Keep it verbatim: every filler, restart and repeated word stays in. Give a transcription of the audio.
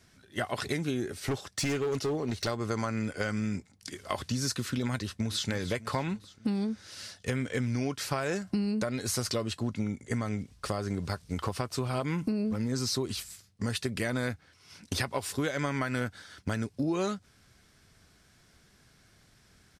ja auch irgendwie Fluchttiere und so. Und ich glaube, wenn man ähm, auch dieses Gefühl immer hat, ich muss schnell wegkommen mhm. im, im Notfall, mhm. dann ist das, glaube ich, gut, ein, immer einen, quasi einen gepackten Koffer zu haben. Mhm. Bei mir ist es so, ich möchte gerne, ich habe auch früher immer meine meine Uhr